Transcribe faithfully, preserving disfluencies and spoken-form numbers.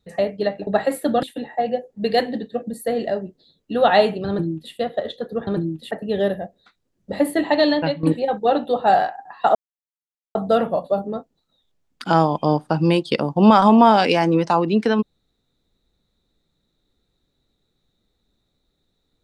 الحياه تجيلك، وبحس برضه في الحاجه بجد بتروح بالسهل قوي، اللي هو عادي، ما انا ما مم. تعبتش فيها فقشطه تروح، انا ما تعبتش هتيجي غيرها. بحس الحاجه اللي انا تعبت فاهمك. فيها برضه ه- هقدرها، فاهمه. اه اه فاهماكي. اه هما هما يعني متعودين كده